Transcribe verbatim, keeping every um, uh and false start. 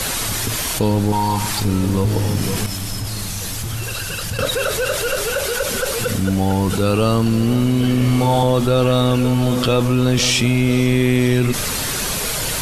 مادرم مادرم قبل شیر